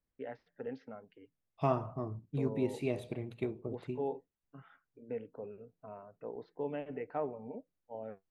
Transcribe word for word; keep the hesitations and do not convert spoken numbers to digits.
कि एस्पिरेंट्स नाम की। हाँ हाँ, तो यूपीएससी एस्पिरेंट के ऊपर थी। उसको बिल्कुल हाँ, तो उसको मैं देखा हुआ हूँ। और